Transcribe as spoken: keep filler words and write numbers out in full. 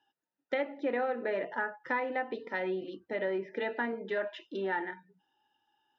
Ted quiere volver a Kyla Piccadilly, pero discrepan George y Anna.